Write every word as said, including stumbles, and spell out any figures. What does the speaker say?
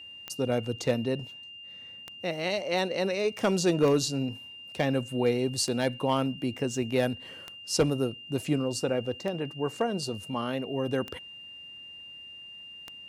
that I've attended, and, and it comes and goes in kind of waves, and I've gone because, again, some of the, the funerals that I've attended were friends of mine or their parents.